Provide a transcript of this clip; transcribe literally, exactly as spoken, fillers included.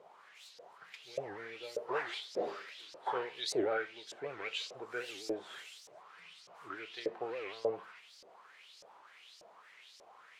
Anyway, that works. So you see how it looks pretty much the bezel is rotate all around.